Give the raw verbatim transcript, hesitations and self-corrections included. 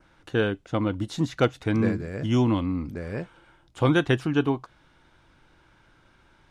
이렇게 정말 미친 집값이 된 네네. 이유는 네. 전세 대출 제도